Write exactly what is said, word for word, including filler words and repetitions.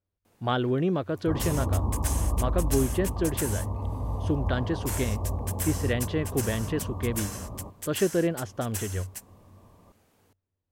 मालवणी म्हाका चडशें नाका. म्हाका गोंयचेंच चडशें जाय. सुंगटांचें सुकें, तिसऱ्यांचें खुब्यांचें सुकेंबी, तशे तरेन आसता आमचें जेवण.